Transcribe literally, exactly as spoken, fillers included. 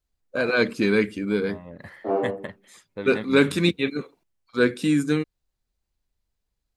Ha, Rocky, Rocky direkt. Aynen. Ra- Tabii ne bileyim. Rocky'nin yeni Rocky izlemiş.